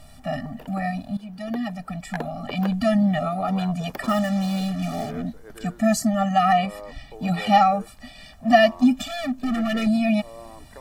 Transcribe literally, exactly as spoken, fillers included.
then, where you don't have the control and you don't know, I mean, the economy, your, your personal life, your health, that you can't put away a year.